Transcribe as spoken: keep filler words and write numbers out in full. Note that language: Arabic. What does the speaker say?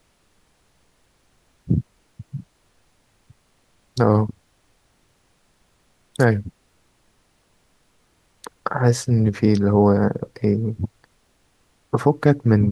اه. ايوه. حاسس ان في اللي هو ايه، فكك من